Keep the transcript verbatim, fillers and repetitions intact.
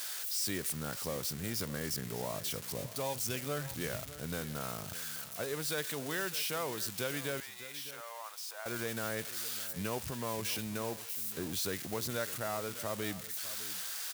see it from that close, and he's amazing to watch up close. Dolph Ziggler? Yeah, and then uh, it was like a weird show. It was a W W E show on a Saturday night, no promotion, no. It was like it wasn't that crowded, probably